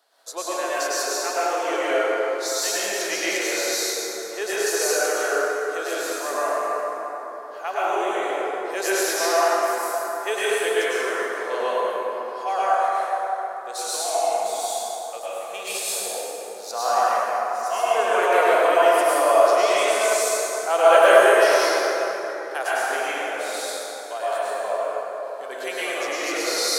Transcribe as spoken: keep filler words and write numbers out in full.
Looking at us, hallelujah, singing to Jesus, his is the scepter, his is the throne. Hallelujah, his is triumph, his is victory alone. Hark, the songs of peaceful Zion. Thunder like a mighty flood, Jesus, out of every nation, hath redeemed us by his blood. In the kingdom of Jesus,